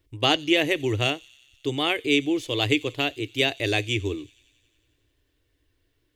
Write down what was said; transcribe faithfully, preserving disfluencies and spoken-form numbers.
বাদ দিয়াহে বুঢ়া, তোমাৰ এইবোৰ চলাহী কথা এতিয়া এলাগী হ'ল।